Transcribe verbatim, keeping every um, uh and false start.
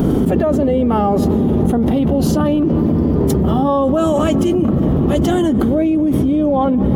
a dozen emails from people saying, oh, well, I didn't, I don't agree with you on